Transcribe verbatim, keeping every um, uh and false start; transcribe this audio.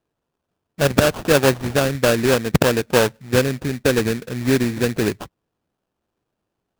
Nebraska was designed by Leonid Poliakov, Valentin Telygin and Yuri Zenkovich.